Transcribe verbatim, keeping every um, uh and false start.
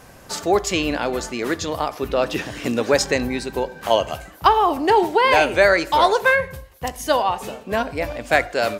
I was fourteen, I was the original Artful Dodger in the West End musical Oliver. Oh, no way! The very first. Oliver? That's so awesome. No, yeah. In fact, um,